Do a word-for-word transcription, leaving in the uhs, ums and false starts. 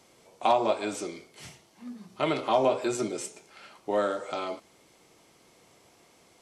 Allahism. I'm an Allahismist, where um,